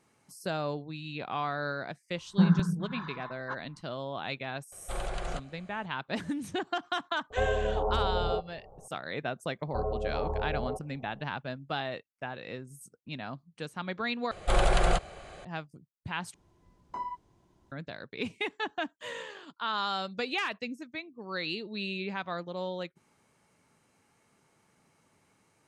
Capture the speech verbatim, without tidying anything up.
So we are officially just living together until, I guess, something bad happens. um, sorry, that's like a horrible joke. I don't want something bad to happen, but that is, you know, just how my brain works. I have passed therapy. um, but yeah, things have been great. We have our little like